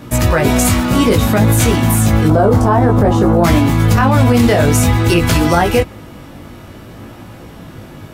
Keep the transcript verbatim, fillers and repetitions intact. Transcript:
Brakes, heated front seats, low tire pressure warning, power windows. If you like it,